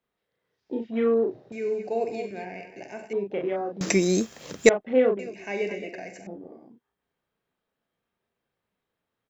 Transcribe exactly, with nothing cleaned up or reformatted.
if you you go in right like after you get your degree your pay will be higher than the guys some more